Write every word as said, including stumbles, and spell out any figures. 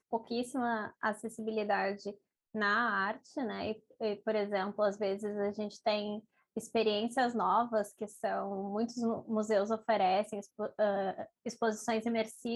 pouquíssima acessibilidade na arte, né? E, e, por exemplo, às vezes a gente tem experiências novas que são, muitos museus oferecem expo, uh, exposições imersivas